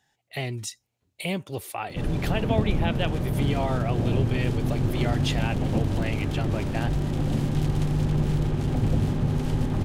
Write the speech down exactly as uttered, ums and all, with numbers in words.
and amplify it. We kind of already have that with V R a little bit, with like V R chat and role playing and junk like that.